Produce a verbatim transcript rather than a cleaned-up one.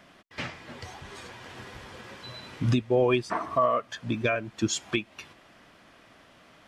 The boy's heart began to speak.